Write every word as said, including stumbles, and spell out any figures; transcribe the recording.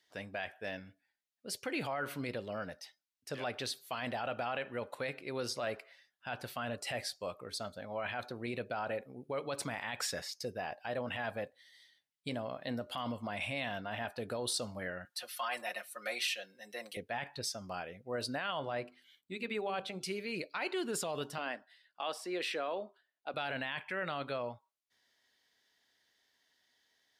thing back then, it was pretty hard for me to learn it, to yeah. like just find out about it real quick. It was like I have to find a textbook or something, or I have to read about it. What's my access to that? I don't have it, you know, in the palm of my hand. I have to go somewhere to find that information and then get back to somebody. Whereas now, like, you could be watching T V. I do this all the time. I'll see a show about an actor and I'll go,